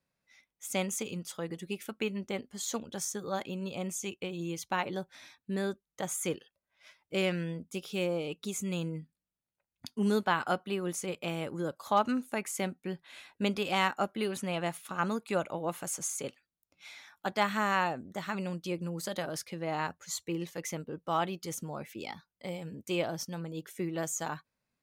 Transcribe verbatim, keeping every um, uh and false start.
sanseindtrykket. Du kan ikke forbinde den person, der sidder inde i, ansigt, i spejlet med dig selv. Øhm, det kan give sådan en umiddelbar oplevelse af ud af kroppen for eksempel, men det er oplevelsen af at være fremmedgjort over for sig selv. Og der har, der har vi nogle diagnoser, der også kan være på spil, for eksempel body dysmorphia. Øhm, det er også, når man ikke føler sig